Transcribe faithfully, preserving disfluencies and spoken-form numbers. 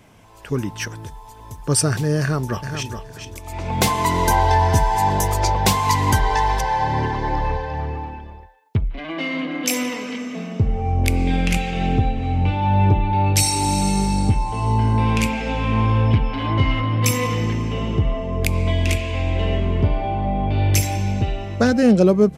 تولید شد. با صحنه همراه باشید. بعد انقلاب